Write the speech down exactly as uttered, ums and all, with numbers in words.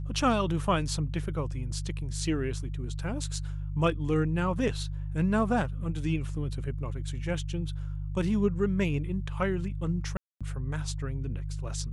A child who finds some difficulty in sticking seriously to his tasks might learn now this and now that under the influence of hypnotic suggestions, but he would remain entirely untrained for mastering the next lesson.